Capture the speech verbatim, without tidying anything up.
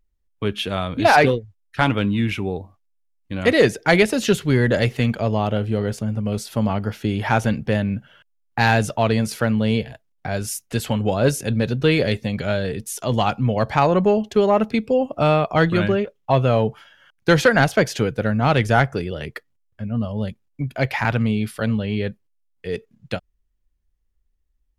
which um, is yeah, still I, kind of unusual. You know, it is. I guess it's just weird. I think a lot of Yorgos Lanthimos' filmography hasn't been as audience friendly as this one was. Admittedly, I think uh, it's a lot more palatable to a lot of people, uh, arguably. Right. Although there are certain aspects to it that are not exactly like, I don't know, like Academy friendly. It it does.